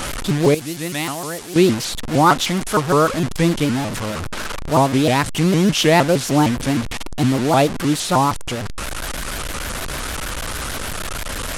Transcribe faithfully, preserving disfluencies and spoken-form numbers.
He waited an hour at least, watching for her and thinking of her, while the afternoon shadows lengthened and the light grew softer.